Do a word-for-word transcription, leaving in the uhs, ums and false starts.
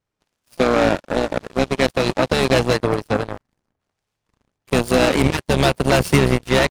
So, uh, uh, what do you guys tell you? I'll tell you guys later what he said anyway. Because uh, he met them at the last year's in Jack.